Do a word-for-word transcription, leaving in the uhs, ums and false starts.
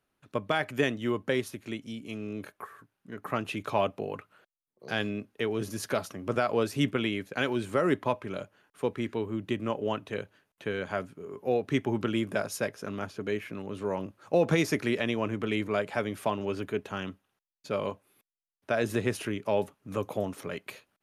But back then, you were basically eating cr- crunchy cardboard, and it was disgusting. But that was, he believed, and it was very popular for people who did not want to to have, or people who believed that sex and masturbation was wrong, or basically anyone who believed like having fun was a good time. So that is the history of the cornflake.